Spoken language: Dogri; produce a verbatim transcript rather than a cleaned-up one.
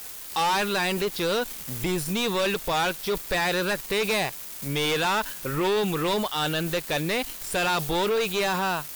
आयरलैंड च डिज़्नी वर्ल्ड पार्क च पैर रखदे गै मेरा रोम-रोम आनंद कन्नै सराबोर होई गेआ हा।